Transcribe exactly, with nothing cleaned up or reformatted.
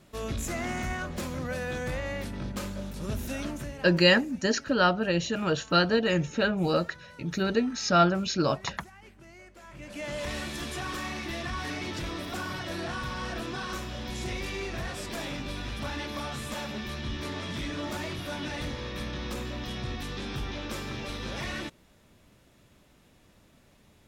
Again, this collaboration was furthered in film work, including Salem's Lot.